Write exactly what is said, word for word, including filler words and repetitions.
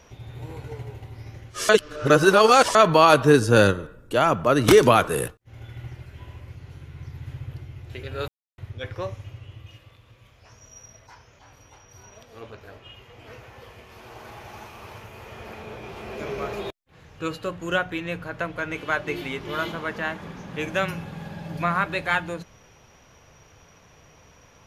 क्या बात है सर, क्या बात, ये बात है। ठीक है दोस्त, गटको दोस्तों पूरा पीने खत्म करने के बाद देख लीजिए थोड़ा सा बचा है, एकदम महा बेकार दोस्त।